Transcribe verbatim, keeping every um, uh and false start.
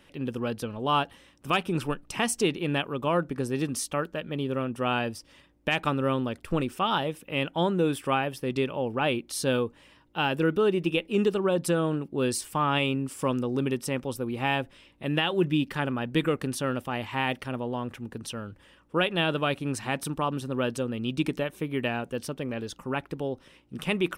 into the red zone a lot. The Vikings weren't tested in that regard because they didn't start that many of their own drives back on their own like twenty-five, and on those drives they did all right. So uh, their ability to get into the red zone was fine from the limited samples that we have, and that would be kind of my bigger concern if I had kind of a long-term concern. Right now, the Vikings had some problems in the red zone. They need to get that figured out. That's something that is correctable and can be